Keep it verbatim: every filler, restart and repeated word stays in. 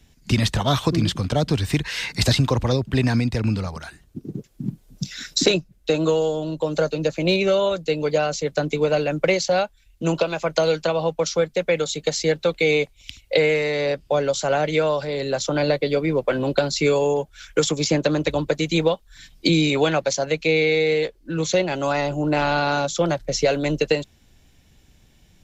¿Tienes trabajo, tienes contrato? Es decir, ¿estás incorporado plenamente al mundo laboral? Sí, tengo un contrato indefinido, tengo ya cierta antigüedad en la empresa, nunca me ha faltado el trabajo por suerte, pero sí que es cierto que eh, pues los salarios en la zona en la que yo vivo pues nunca han sido lo suficientemente competitivos y bueno, a pesar de que Lucena no es una zona especialmente tensa,